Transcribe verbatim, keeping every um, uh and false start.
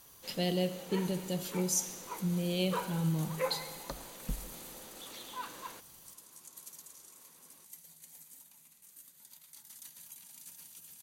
Quelle bildet der Fluss Nehamot.